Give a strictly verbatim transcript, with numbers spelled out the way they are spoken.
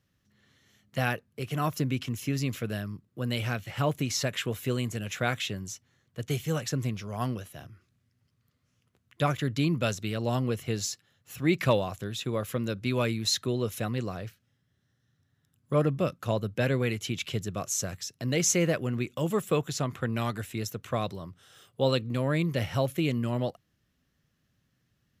that it can often be confusing for them when they have healthy sexual feelings and attractions that they feel like something's wrong with them. Doctor Dean Busby, along with his three co-authors who are from the B Y U School of Family Life, wrote a book called A Better Way to Teach Kids About Sex. And they say that when we overfocus on pornography as the problem while ignoring the healthy and normal